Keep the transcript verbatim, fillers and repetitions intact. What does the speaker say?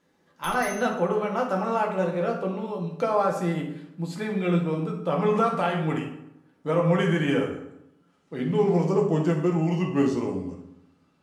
ஆனால் என்ன கொடுமைன்னா தமிழ்நாட்டில் இருக்கிற தொண்ணூறு முக்கால்வாசி முஸ்லீம்களுக்கு வந்து தமிழ் தான் தாய்மொழி, வேற மொழி தெரியாது. இப்போ இன்னொரு புறத்தில் கொஞ்சம் பேர் உருது பேசுகிறவங்க.